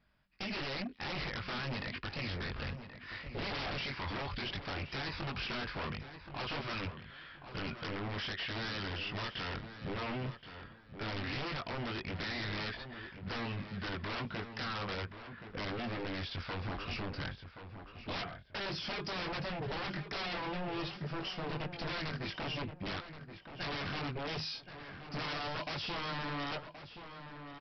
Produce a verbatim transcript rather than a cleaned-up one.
Iedereen eigen ervaring en expertise meebrengt. Hieruit verhoogt dus de kwaliteit van de besluitvorming. Alsof een, een, een homoseksuele zwarte man een hele andere ideeën heeft dan de blanke, kale uh, nieuwe minister van Volksgezondheid. Ja, en het soort uh, met een blanke, kale nieuwe minister van Volksgezondheid heb je te weinig discussie. Ja. En dan gaat het mis. Terwijl als je... Als je